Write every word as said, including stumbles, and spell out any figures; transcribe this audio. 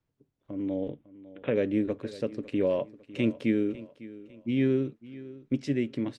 あの海外留学した時は研究いう道で行きまし